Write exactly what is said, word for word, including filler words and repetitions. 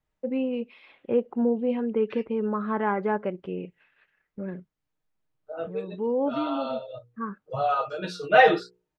अभी एक मूवी हम देखे थे महाराजा करके। हम्म, वो भी मूवी। हाँ। वाह, मैंने सुना है उसको।